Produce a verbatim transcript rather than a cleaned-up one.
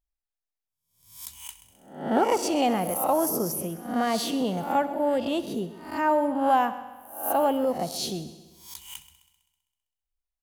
Lokacin yana da tsawo sosai kuma shi ne na farko da yake kawo ruwa tsawon lokaci.